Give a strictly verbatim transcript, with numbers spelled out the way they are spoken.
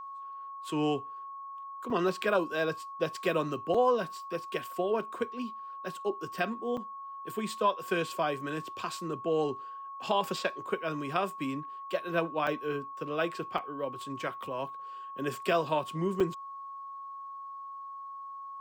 So, come on, let's get out there. Let's let's get on the ball. Let's let's get forward quickly. Let's up the tempo. If we start the first five minutes passing the ball half a second quicker than we have been, getting it out wide to, to the likes of Patrick Robertson, Jack Clark, and if Gelhardt's movement